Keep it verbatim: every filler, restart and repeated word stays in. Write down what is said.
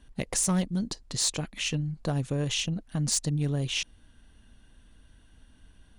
excitement, distraction, diversion and stimulation.